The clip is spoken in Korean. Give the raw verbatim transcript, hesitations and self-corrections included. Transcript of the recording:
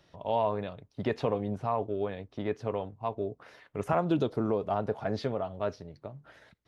어, 그냥 기계처럼 인사하고, 그냥 기계처럼 하고, 그리고 사람들도 별로 나한테 관심을 안 가지니까.